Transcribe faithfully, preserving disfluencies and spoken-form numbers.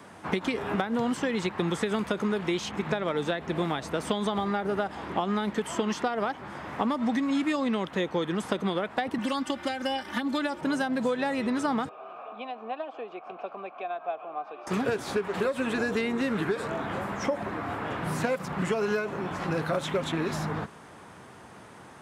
Peki ben de onu söyleyecektim. Bu sezon takımda bir değişiklikler var özellikle bu maçta. Son zamanlarda da alınan kötü sonuçlar var. Ama bugün iyi bir oyun ortaya koydunuz takım olarak. Belki duran toplarda hem gol attınız hem de goller yediniz ama yine de neler söyleyeceksin takımdaki genel performans açısından? Evet, işte biraz önce de değindiğim gibi çok sert mücadelelerle karşı karşıyayız.